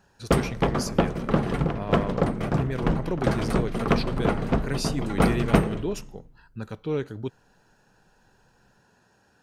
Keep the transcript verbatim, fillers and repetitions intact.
источниками света. Например, вот попробуйте сделать в фотошопе красивую деревянную доску, на которой как будто